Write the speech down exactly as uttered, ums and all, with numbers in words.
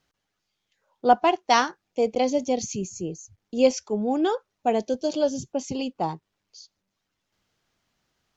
La part A té tres exercicis i és comuna per a totes les especialitats.